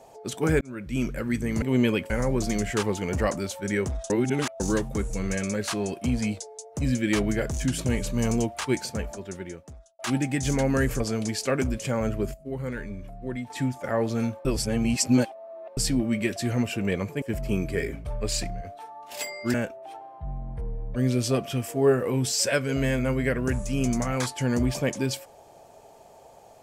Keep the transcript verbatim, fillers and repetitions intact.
Let's go ahead and redeem everything. We made like, man, I wasn't even sure if I was gonna drop this video, but we're doing a real quick one, man. Nice little easy, easy video. We got two snipes, man. A little quick snipe filter video. We did get Jamal Murray for us, and we started the challenge with four hundred forty-two thousand. Still same East Met. Let's see what we get to. How much we made? I'm thinking fifteen K. Let's see, man. That brings us up to four oh seven, man. Now we got to redeem Miles Turner. We sniped this